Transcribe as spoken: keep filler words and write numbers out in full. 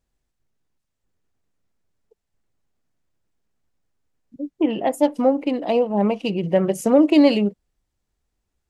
للأسف ممكن، أيوة فهماكي جدا، بس ممكن اللي